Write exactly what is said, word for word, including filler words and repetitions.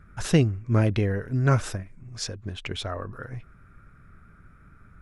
"A thing, my dear, nothing," said Mister Sowerberry.